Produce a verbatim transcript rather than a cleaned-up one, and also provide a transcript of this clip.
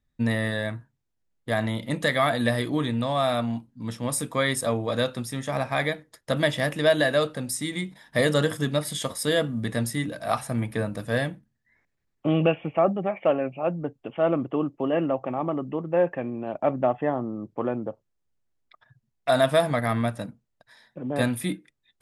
ان يعني انت يا جماعه اللي هيقول ان هو م- مش ممثل كويس او اداؤه التمثيلي مش احلى حاجه، طب ماشي هات لي بقى اللي اداؤه التمثيلي هيقدر يخدم نفس الشخصيه بتمثيل احسن من كده، انت فاهم؟ مم، بس ساعات بتحصل، يعني ساعات بت... فعلا بتقول فلان لو كان عمل الدور ده كان ابدع فيه عن فلان ده. انا فاهمك عامه. تمام. كان في